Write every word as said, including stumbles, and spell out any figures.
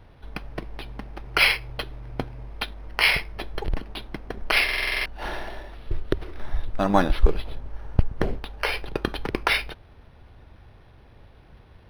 Нормальная скорость.